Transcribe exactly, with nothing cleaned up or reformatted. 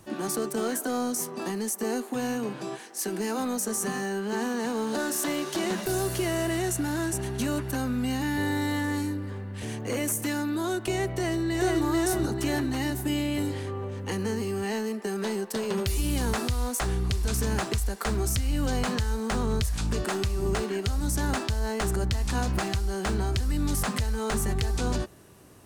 Nosotros dos en este juego siempre vamos a ser relevo. Yo sé que tú quieres más, yo también. Este amor que tenemos no tiene fin. En el nivel intermedio tú y yo guiamos juntos en la pista como si bailamos. Ve conmigo, baby, vamos a la discoteca bailando de una vez mi música, no es secreto.